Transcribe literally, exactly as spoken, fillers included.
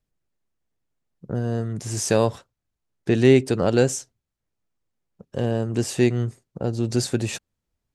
Ähm, das ist ja auch belegt und alles. Ähm, deswegen, also das würde ich